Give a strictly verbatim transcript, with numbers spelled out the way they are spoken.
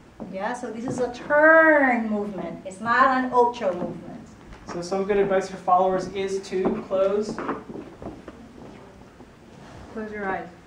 Yeah, so this is a turn movement. It's not an ocho movement. So some good advice for followers is to close. Close your eyes.